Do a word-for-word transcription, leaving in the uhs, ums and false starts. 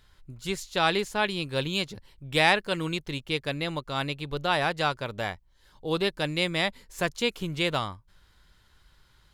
जिस चाल्ली साढ़ियें ग'लियें च गैर-कनूनी तरीके कन्नै मकानें गी बधाया जा करदा ऐ, ओह्दे कन्नै में सच्चैं खिंझे दा आं।